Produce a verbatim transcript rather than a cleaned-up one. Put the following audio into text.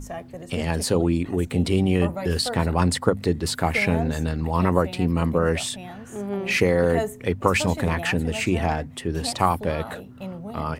And so we, we continued this kind of unscripted discussion, and then one of our team members mm-hmm. shared a personal connection that she had to this topic uh,